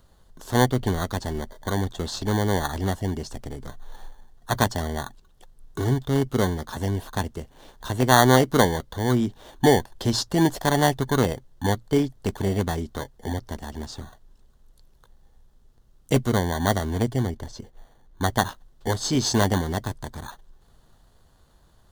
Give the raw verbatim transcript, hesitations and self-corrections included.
その時の赤ちゃんの心持ちを知るものはありませんでしたけれど、赤ちゃんは、うんとエプロンが風に吹かれて、風があのエプロンを遠い、もう決して見つからないところへ持って行ってくれればいいと思ったでありましょう。エプロンはまだ濡れてもいたし、また惜しい品でもなかったから、